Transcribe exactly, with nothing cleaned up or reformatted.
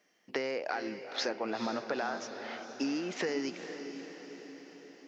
de al, o sea, con las manos peladas, y se dedica